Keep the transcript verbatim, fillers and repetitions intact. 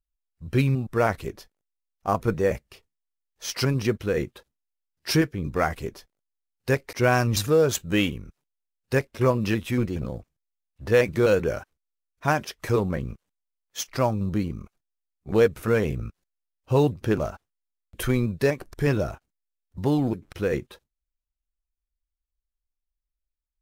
beam bracket, upper deck, stringer plate, tripping bracket, deck transverse beam, deck longitudinal, deck girder, hatch coaming, strong beam, web frame, hold pillar, tween deck pillar, bulwark plate.